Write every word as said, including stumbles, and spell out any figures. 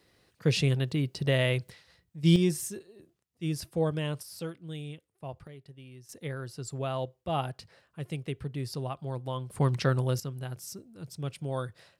Christianity Today. These these formats certainly fall prey to these errors as well, but I think they produce a lot more long-form journalism that's that's much more